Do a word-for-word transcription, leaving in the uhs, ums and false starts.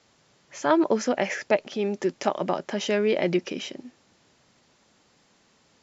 some also expect him to talk about tertiary education